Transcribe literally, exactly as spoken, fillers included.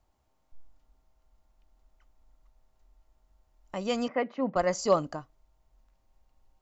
а я не хочу поросенка